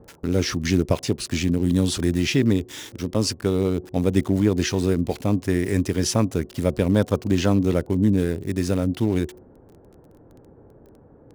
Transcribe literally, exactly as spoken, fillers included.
Là, je suis obligé de partir parce que j'ai une réunion sur les déchets, mais je pense qu'on va découvrir des choses importantes et intéressantes qui vont permettre à tous les gens de la commune et des alentours